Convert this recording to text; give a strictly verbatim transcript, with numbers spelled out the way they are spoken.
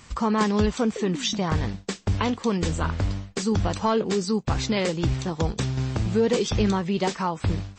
null von fünf Sternen. Ein Kunde sagt: super toll, uh, super schnelle Lieferung. Würde ich immer wieder kaufen.